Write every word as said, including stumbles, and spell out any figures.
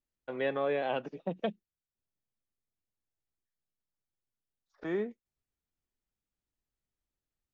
También odia a Adri. Sí,